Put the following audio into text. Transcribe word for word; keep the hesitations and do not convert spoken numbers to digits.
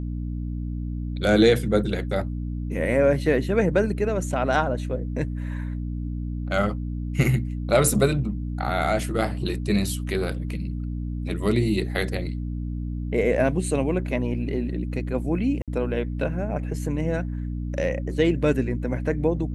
لا، ليه في البدل لعبتها. يعني ش- شبه البدل كده بس على اعلى شويه. اه. لا بس البدل اشبه للتنس وكده، لكن الفولي حاجه تانية. إيه، انا بص انا بقول لك يعني ال- ال- ال- ك- كفولي انت لو لعبتها هتحس ان هي آه، زي البادل، انت محتاج برضه